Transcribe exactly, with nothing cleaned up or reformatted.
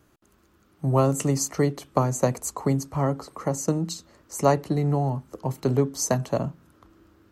Wellesley Street bisects Queen's Park Crescent slightly north of the loop's center.